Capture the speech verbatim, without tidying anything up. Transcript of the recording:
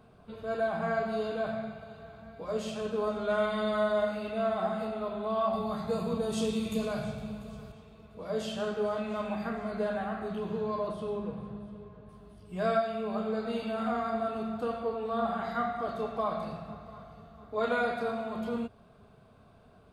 فلا هادي له، وأشهد أن لا إله إلا الله وحده لا شريك له، وأشهد أن محمدًا عبده ورسوله. يا أيها الذين آمنوا اتقوا الله حق تقاته ولا تموتن